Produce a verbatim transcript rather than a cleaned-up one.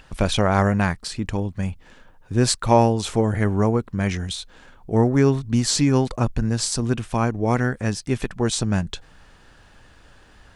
Professor Aronnax, he told me, this calls for heroic measures, or we'll be sealed up in this solidified water as if it were cement.